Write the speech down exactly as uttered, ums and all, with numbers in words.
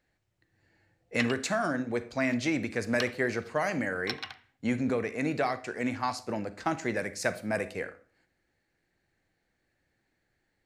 In return, with Plan G, because Medicare is your primary, you can go to any doctor, any hospital in the country that accepts Medicare.